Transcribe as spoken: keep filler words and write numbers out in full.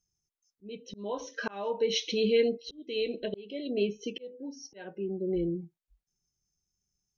Mit Moskau bestehen zudem regelmäßige Busverbindungen.